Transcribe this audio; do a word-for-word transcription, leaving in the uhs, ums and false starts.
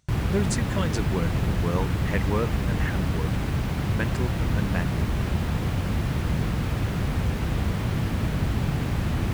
There are two kinds of work in the world, headwork and handwork, mental and manual.